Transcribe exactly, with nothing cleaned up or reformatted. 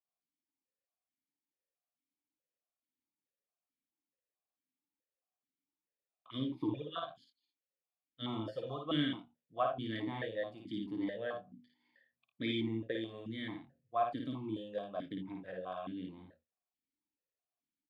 อืม สมมุติว่า เอ่อ สมมุติว่า วัดมีรายได้แล้วจริง ๆ แสดงว่า ปีหนึ่ง ปีหนึ่งเนี่ย วัดจะต้องมีเงินแบบเป็นพัน ๆ ล้านเลยนะ